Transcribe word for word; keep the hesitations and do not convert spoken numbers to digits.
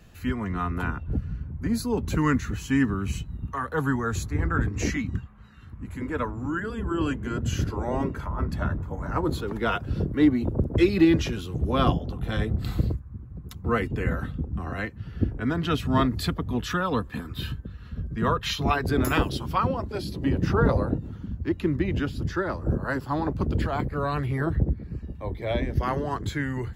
feeling on that. These little two inch receivers are everywhere, standard and cheap. You can get a really, really good, strong contact point. I would say we got maybe eight inches of weld, okay? Right there, all right? And then just run typical trailer pins. The arch slides in and out. So if I want this to be a trailer, it can be just a trailer, all right? If I want to put the tractor on here, okay? If I want to